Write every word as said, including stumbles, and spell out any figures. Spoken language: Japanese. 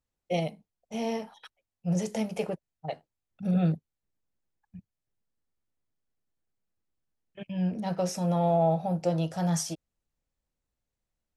で、えーもう絶対見てください。うん。うん、なんかその、本当に悲しい。